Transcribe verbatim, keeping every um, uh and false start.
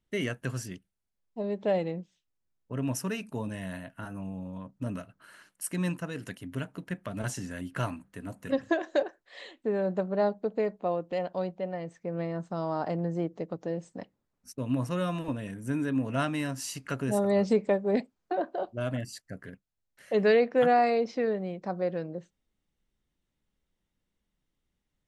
で、やってほしい。食べたいです。俺もうそれ以降ね、あのーなんだ、つけ麺食べるときブラックペッパーなしじゃいかんってなってるもん。でブラックペッパーを置いて、置いてないつけ麺屋さんは エヌジー ってことですね。そう、もうそれはもうね、全然もうラーメン屋失格ですラーメンから。失格で。ラーメン屋失格。え、どれくあ、らい週に食べるんですか？